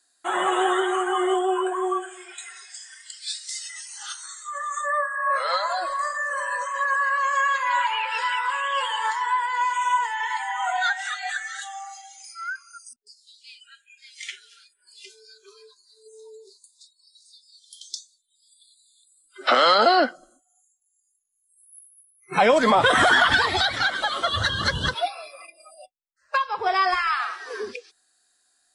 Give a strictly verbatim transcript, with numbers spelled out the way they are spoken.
啊！哎呦我的妈！爸爸回来啦！